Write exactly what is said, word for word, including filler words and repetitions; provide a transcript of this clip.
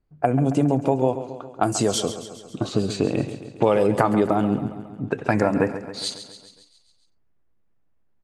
al mismo tiempo un poco ansioso. No sé si por el cambio tan, tan grande.